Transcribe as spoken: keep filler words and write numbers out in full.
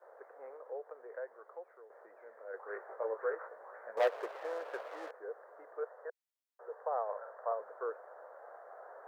The king opened the agricultural season by a great celebration. And like the kings of Egypt, he put in the plow and plowed the first